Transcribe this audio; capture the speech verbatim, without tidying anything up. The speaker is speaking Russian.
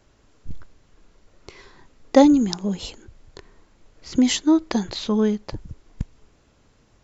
даня милохин смешно танцует